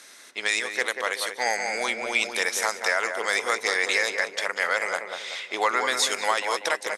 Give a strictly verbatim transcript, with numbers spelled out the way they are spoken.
y me dijo que le pareció como muy, muy interesante, algo que me dijo que debería de engancharme a verla. Igual me mencionó, hay otra que